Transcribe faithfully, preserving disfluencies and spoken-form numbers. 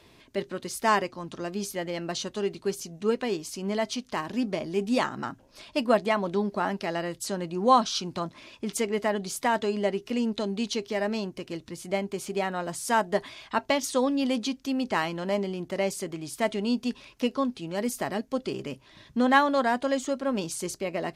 per protestare contro la visita degli ambasciatori di questi due paesi nella città ribelle di Hama. E guardiamo dunque anche alla reazione di Washington. Il segretario di Stato Hillary Clinton dice chiaramente che il presidente siriano al-Assad ha perso ogni legittimità e non è nell'interesse degli Stati Uniti che continui a restare al potere. Non ha onorato le sue promesse, spiega la